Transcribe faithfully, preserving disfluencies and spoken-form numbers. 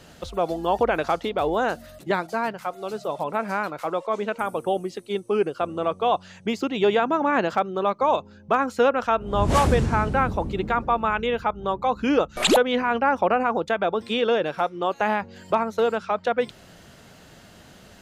สำหรับน้องคนไหนนะครับที่แบบว่าอยากได้นะครับในส่วนของท่าทางนะครับแล้วก็มีท่าทางปักธงมีสกินปืนนะครับแล้วก็มีสุดอีกเยอะแยะมากมายนะครับแล้วก็บางเซิร์ฟนะครับน้องก็เป็นทางด้านของกิจกรรมประมาณนี้นะครับน้องก็คือจะมีทางด้านของท่าทางหัวใจแบบเมื่อกี้เลยนะครับน้องแต่บางเซิร์ฟนะครับจะไป